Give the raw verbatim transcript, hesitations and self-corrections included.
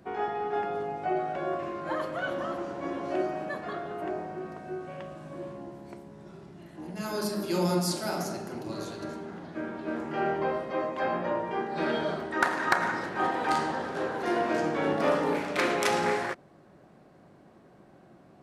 Now as if Johann Strauss had composed it.